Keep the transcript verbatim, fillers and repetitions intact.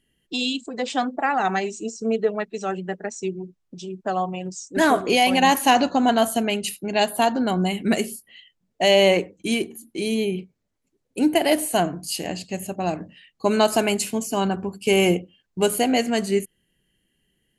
e fui deixando pra lá, mas isso me deu um episódio depressivo de pelo menos, deixa eu Não, ver, e é foi um, engraçado como a nossa mente. Engraçado não, né? Mas. É, e, e interessante, acho que é essa palavra. Como nossa mente funciona, porque você mesma disse.